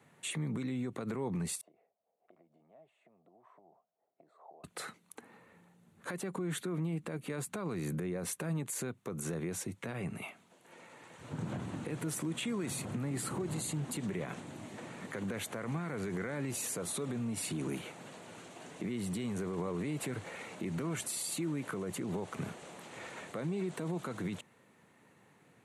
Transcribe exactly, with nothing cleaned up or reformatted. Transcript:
Чьими были ее подробности и леденящим душу исход. Хотя кое-что в ней так и осталось, да и останется под завесой тайны. Это случилось на исходе сентября, когда шторма разыгрались с особенной силой. Весь день завывал ветер, и дождь с силой колотил в окна. По мере того, как вечер